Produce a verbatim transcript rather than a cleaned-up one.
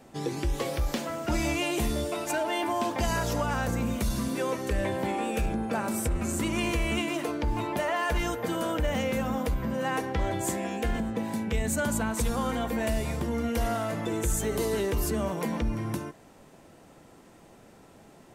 Oui, sans lui mon cas choisi, yon tel vie place ici. La vie ou tourne yon la quanti, bien sensation n'en fait yon la déception.